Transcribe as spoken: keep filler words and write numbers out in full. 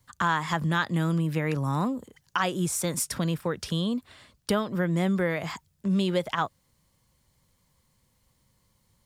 uh, have not known me very long, that is since twenty fourteen, don't remember me without